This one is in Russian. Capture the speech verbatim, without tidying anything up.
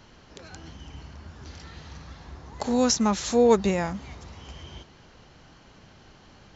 kosmo фобия